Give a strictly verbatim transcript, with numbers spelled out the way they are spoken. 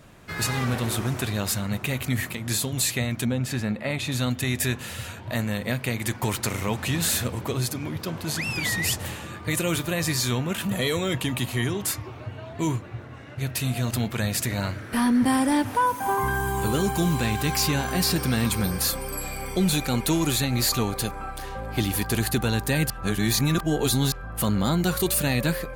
We zijn hier met onze winterjas aan. En kijk nu, kijk, de zon schijnt, de mensen zijn ijsjes aan het eten. En uh, ja, kijk, de korte rokjes. Ook wel eens de moeite om te zien, precies. Ga je trouwens op reis deze zomer? Nee, jongen, ik heb geen geld. Oeh, je hebt geen geld om op reis te gaan. Welkom bij Dexia Asset Management. Onze kantoren zijn gesloten. Gelieve terug te bellen tijd, Reuzingen op Oosens, van maandag tot vrijdag